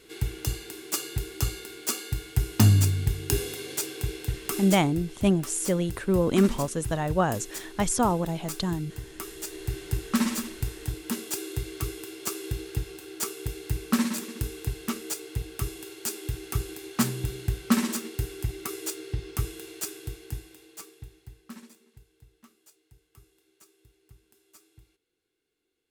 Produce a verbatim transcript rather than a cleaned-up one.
And then, thing of silly, cruel impulses that I was, I saw what I had done.